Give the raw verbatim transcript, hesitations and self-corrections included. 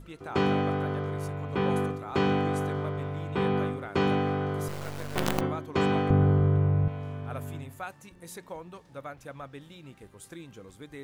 spietata la battaglia per il secondo posto tra Twister, Mabellini e Paiuranta, che sembra aver ritrovato lo smalto. Alla fine infatti è secondo davanti a Mabellini che costringe lo svedese